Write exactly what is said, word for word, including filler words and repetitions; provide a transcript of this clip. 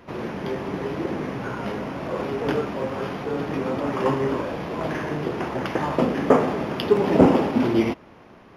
Itu mungkin